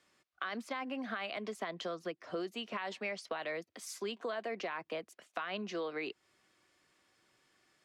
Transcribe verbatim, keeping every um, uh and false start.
I'm snagging high-end essentials like cozy cashmere sweaters, sleek leather jackets, fine jewelry,